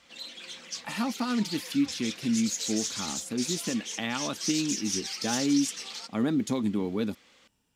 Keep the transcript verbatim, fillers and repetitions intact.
How far into the future can you forecast? So is this an hour thing? Is it days? I remember talking to a weather